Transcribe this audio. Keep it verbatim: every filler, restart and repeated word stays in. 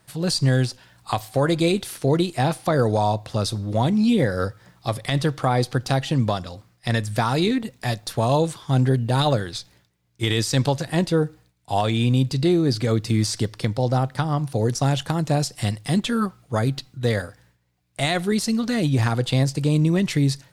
listeners a FortiGate forty F firewall plus one year of enterprise protection bundle, and it's valued at twelve hundred dollars. It is simple to enter. All you need to do is go to skipkimpel.com forward slash contest and enter right there. Every single day you have a chance to gain new entries